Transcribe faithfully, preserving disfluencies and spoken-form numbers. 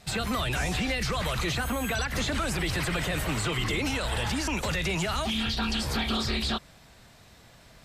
J neun, ein Teenage-Robot, geschaffen, um galaktische Bösewichte zu bekämpfen. So wie den hier oder diesen oder den hier auch. Widerstand ist zwecklos.